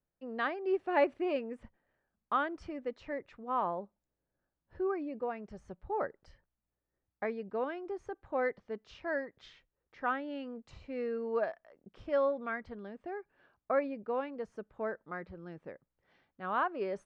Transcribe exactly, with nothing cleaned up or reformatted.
ninety-five things onto the church wall, who are you going to support? Are you going to support the church trying to kill Martin Luther, or are you going to support Martin Luther? Now, obviously,